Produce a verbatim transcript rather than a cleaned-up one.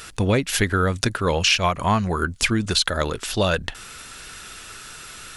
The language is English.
The white figure of the girl shot onward through the scarlet flood.